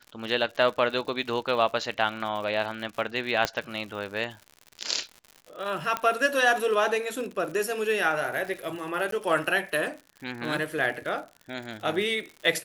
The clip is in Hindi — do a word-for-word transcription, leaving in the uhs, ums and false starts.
तो मुझे लगता है वो पर्दे को भी धो के वापस से टांगना होगा यार, हमने पर्दे भी आज तक नहीं धोए बे। अ, हाँ पर्दे तो यार धुलवा देंगे। सुन, पर्दे से मुझे याद आ रहा है, देख अब हमारा जो कॉन्ट्रैक्ट है हम्म हमारे फ्लैट का, हम्म हम्म हम्म अभी